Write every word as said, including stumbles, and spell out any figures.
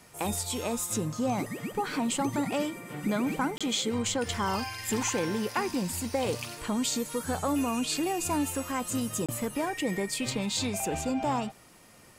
S G S 检验不含双酚 A， 能防止食物受潮，阻水力 二点四 倍，同时符合欧盟十六项塑化剂检测标准的屈臣氏锁鲜袋。